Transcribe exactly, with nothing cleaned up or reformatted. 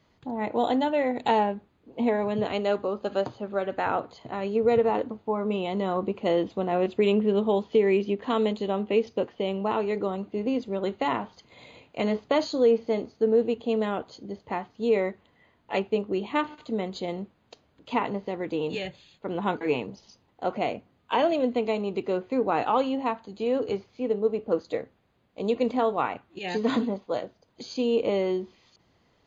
All right, well, another uh, heroine that I know both of us have read about. Uh, you read about it before me, I know, because when I was reading through the whole series, you commented on Facebook saying, wow, you're going through these really fast. And especially since the movie came out this past year, I think we have to mention Katniss Everdeen yes. from the Hunger Games. Okay, I don't even think I need to go through why. All you have to do is see the movie poster, and you can tell why yeah. she's on this list. She is